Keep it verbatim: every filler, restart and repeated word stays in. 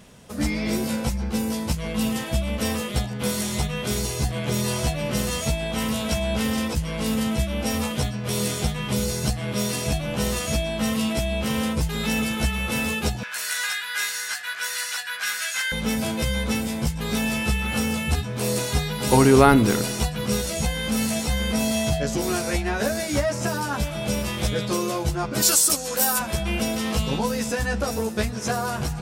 Oriolander. Es una reina de belleza, es toda una preciosura, como dicen esta propensa.